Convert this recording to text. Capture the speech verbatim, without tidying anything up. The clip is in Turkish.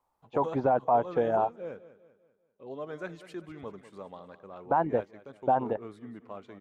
Çok da, güzel parça benzer, ya. Evet. Ona benzer hiçbir şey duymadım şu zamana kadar. Ben de. Gerçekten çok ben de. özgün bir parça.